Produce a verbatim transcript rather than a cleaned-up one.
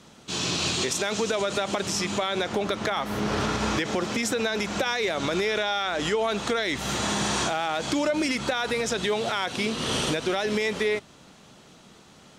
Esnangku dapat participar na CONCACAF. Deportista na di taya, maneira Johan Cruyff. Uh, tura militar tem essa de um aqui, naturalmente.